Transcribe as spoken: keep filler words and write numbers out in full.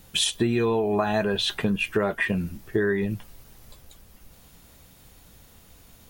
steel lattice construction period.